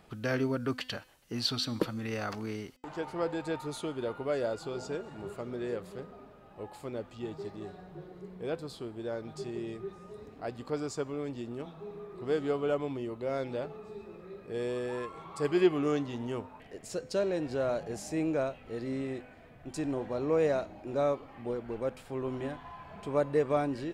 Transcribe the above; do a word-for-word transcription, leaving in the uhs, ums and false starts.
ku ddaali wa dokita ezisoose mu famire yaabwe. Kyetubadde tetusuubira kuba yasoose mu famire yaffe okufuna P H D era tusuubira nti agikozese bulungi nnyo kuba ebyobulamu mu Uganda eh, tebiri bulungi nnyo. Challenge esinga eri nti no baloya nga bwe batufulumya tubadde bangi